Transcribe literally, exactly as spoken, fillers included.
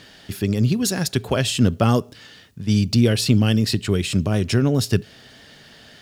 And he was asked a question about the D R C mining situation by a journalist at